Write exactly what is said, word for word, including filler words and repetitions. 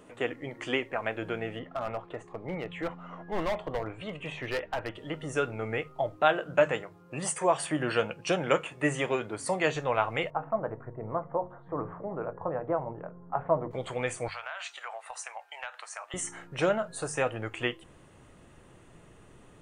Quelle une clé permet de donner vie à un orchestre miniature, on entre dans le vif du sujet avec l'épisode nommé « En pâle bataillon ». L'histoire suit le jeune John Locke, désireux de s'engager dans l'armée afin d'aller prêter main forte sur le front de la Première Guerre mondiale. Afin de contourner son jeune âge, qui le rend forcément inapte au service, John se sert d'une clé